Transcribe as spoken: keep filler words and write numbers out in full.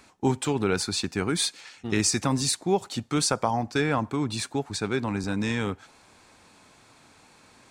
autour de la société russe. Mmh. Et c'est un discours qui peut s'apparenter un peu au discours, vous savez, dans les années... Euh,